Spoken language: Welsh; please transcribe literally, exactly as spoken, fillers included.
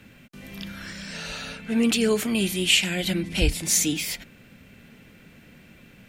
Rwy'n mynd i ofyn iddi siarad am peth yn syth.